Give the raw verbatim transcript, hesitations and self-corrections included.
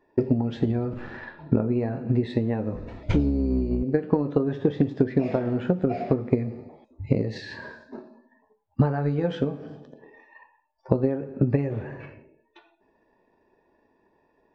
como el Señor lo había diseñado. Y ver cómo todo esto es instrucción para nosotros, porque es maravilloso poder ver